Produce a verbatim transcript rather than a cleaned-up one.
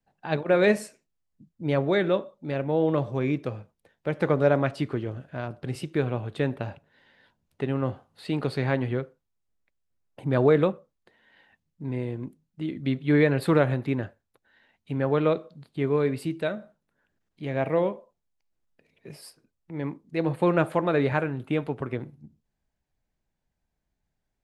Alguna vez mi abuelo me armó unos jueguitos, pero esto cuando era más chico yo, a principios de los ochenta, tenía unos cinco o seis años yo, y mi abuelo, me, di- vi- yo vivía en el sur de Argentina, y mi abuelo llegó de visita y agarró, es- me- digamos, fue una forma de viajar en el tiempo porque